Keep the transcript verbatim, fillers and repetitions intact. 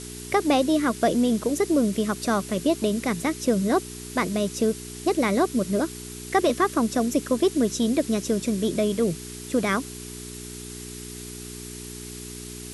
Các bé đi học vậy mình cũng rất mừng vì học trò phải biết đến cảm giác trường lớp, bạn bè chứ, nhất là lớp một nữa. Các biện pháp phòng chống dịch Covid mười chín được nhà trường chuẩn bị đầy đủ, chu đáo.